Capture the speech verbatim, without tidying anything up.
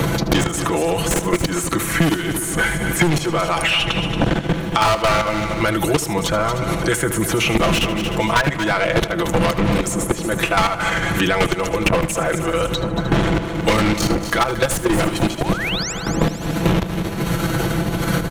dieses Geruchs und dieses Gefühls ziemlich überrascht. Aber meine Großmutter ist jetzt inzwischen auch schon um einige Jahre älter geworden und es ist nicht mehr klar, wie lange sie noch unter uns sein wird. Und gerade deswegen habe ich mich